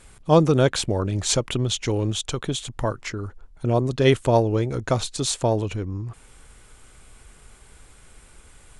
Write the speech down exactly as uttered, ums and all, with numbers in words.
On the next morning Septimus Jones took his departure, and on the day following Augustus followed him.